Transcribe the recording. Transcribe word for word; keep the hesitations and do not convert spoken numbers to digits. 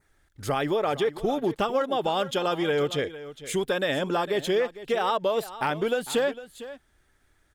Driver આજે ખૂબ ઉતાવળમાં વાહન ચલાવી રહ્યો છે. શું તેને એમ લાગે છે કે આ બસ એમ્બ્યુલન્સ છે?